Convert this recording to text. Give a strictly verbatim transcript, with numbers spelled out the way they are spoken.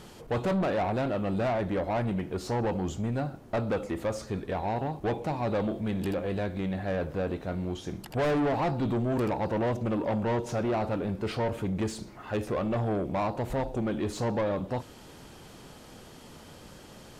وتم إعلان أن اللاعب يعاني من إصابة مزمنة أدت لفسخ الإعارة، وابتعد مؤمن للعلاج لنهاية ذلك الموسم. ويعد ضمور العضلات من الأمراض سريعة الانتشار في الجسم، حيث أنه مع تفاقم الإصابة ينتقل